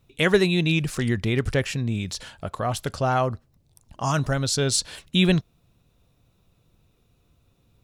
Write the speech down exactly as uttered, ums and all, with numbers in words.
Everything you need for your data protection needs across the cloud, on premises, even